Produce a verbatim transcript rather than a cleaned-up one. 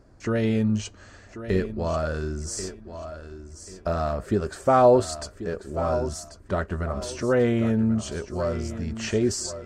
Strange. Strange. It was. It was uh, Felix Faust. Uh, Felix it Faust. was Doctor Venom Strange. It was the chase